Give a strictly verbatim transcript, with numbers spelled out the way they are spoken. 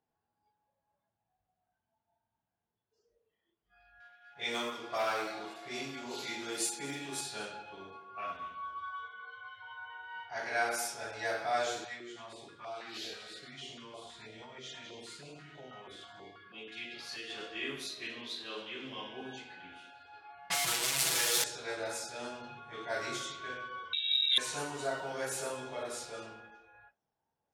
Em nome do Pai, do Filho e do Espírito Santo. Amém. A graça e a paz de Deus, nosso Pai, e Jesus Cristo, nosso Senhor, estejam sempre conosco. Bendito seja Deus que nos reuniu no amor de Cristo. Durante esta celebração eucarística, peçamos a conversão do coração